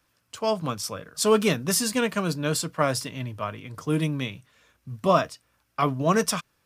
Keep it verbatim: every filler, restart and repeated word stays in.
twelve months later. So again, this is going to come as no surprise to anybody, including me. But I wanted to